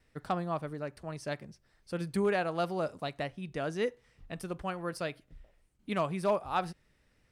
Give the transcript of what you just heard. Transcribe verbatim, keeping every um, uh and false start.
They're coming off every like twenty seconds. So to do it at a level like that, he does it, and to the point where it's like, you know, he's obviously